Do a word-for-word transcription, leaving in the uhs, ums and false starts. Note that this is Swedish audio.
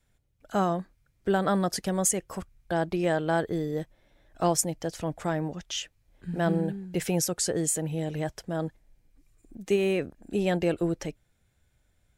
Ja, bland annat så kan man se korta delar i avsnittet från Crime Watch. Mm. Men det finns också i sin helhet, men det är en del otäckt.